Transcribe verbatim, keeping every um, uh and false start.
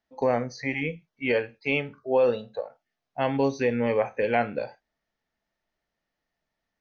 Auckland City y el Team Wellington, ambos de Nueva Zelanda.